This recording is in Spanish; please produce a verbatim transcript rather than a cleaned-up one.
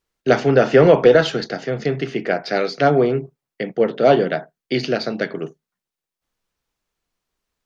La fundación opera su estación científica Charles Darwin en Puerto Ayora, Isla Santa Cruz.